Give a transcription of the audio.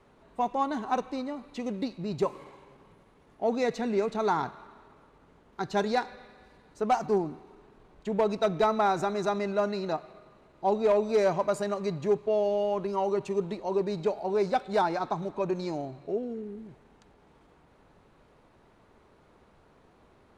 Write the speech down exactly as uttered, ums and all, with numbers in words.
Fatanah artinya cerdik bijak. Orang yang celiau calat. Acariat. Sebab tu cuba kita gambar zaman-zaman lah ni tak. Orang-orang yang pasal nak pergi jumpa dengan orang cerdik, orang bijak, orang yak-ya yang atas muka dunia. Oh.